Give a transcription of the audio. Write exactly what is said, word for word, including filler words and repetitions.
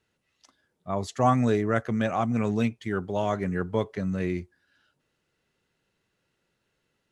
I'll strongly recommend, I'm going to link to your blog and your book in the